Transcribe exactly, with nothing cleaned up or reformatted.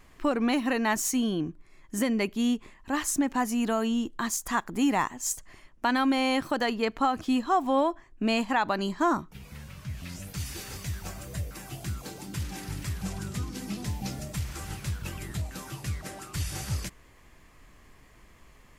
پرمهر نسیم، زندگی رسم پذیرایی از تقدیر است. به نام خدای پاکی ها و مهربانی ها.